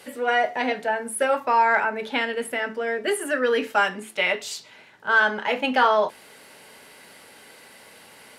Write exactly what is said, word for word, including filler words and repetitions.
This is what I have done so far on the Canada sampler. This is a really fun stitch. Um, I think I'll